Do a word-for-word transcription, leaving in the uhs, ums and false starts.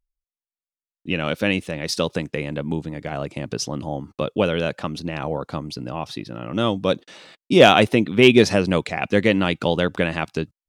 you know, if anything, I still think they end up moving a guy like Hampus Lindholm. But whether that comes now or comes in the offseason, I don't know. But yeah, I think Vegas has no cap. They're getting Eichel. They're going to have to